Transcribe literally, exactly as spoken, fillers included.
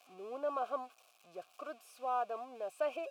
नूनमहं यकृत्स्वादं न सहे।